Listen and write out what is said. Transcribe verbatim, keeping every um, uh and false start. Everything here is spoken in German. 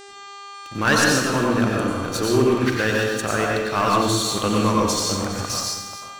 Die meisten davon werden nach Person, Geschlecht, Zeit, Kasus oder Numerus angepasst.